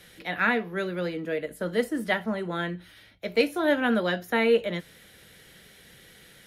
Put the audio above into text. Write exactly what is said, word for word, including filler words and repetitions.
and I really, really enjoyed it. So this is definitely one, if they still have it on the website and it's